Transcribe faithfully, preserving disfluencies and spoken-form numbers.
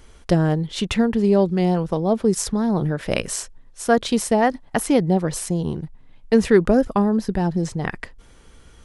Done, she turned to the old man with a lovely smile on her face, such, he said, as he had never seen, and threw both arms about his neck.